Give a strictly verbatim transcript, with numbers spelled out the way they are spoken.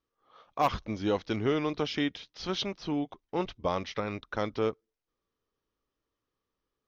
Achten Sie auf den Höhenunterschied zwischen Zug und Bahnsteinkante.